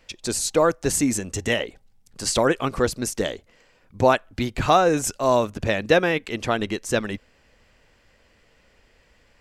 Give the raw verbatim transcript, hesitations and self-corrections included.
to start the season today, to start it on Christmas Day. But because of the pandemic and trying to get seventy